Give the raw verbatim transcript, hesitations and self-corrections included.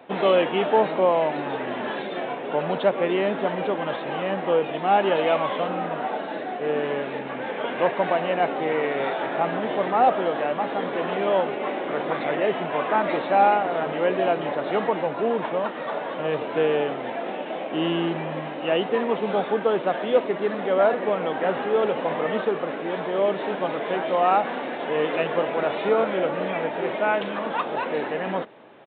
Conjunto de equipos con, con mucha experiencia, mucho conocimiento de primaria, digamos, son eh, dos compañeras que están muy formadas, pero que además han tenido responsabilidades importantes ya a nivel de la administración por concurso. Este, y, y ahí tenemos un conjunto de desafíos que tienen que ver con lo que han sido los compromisos del presidente Orsi con respecto a eh, la incorporación de los niños de tres años. Este, tenemos